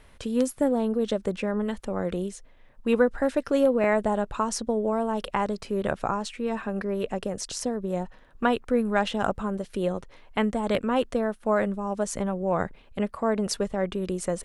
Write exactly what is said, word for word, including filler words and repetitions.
To use the language of the German authorities, we were perfectly aware that a possible warlike attitude of Austria-Hungary against Serbia might bring Russia upon the field, and that it might therefore involve us in a war, in accordance with our duties as